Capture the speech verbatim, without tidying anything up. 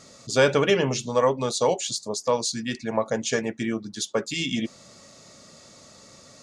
За это время международное сообщество стало свидетелем окончания периода деспотии и